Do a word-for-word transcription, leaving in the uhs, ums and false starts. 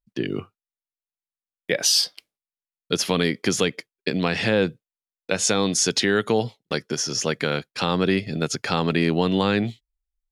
do. Yes. That's funny because, like, in my head, that sounds satirical. Like, this is like a comedy, and that's a comedy one line.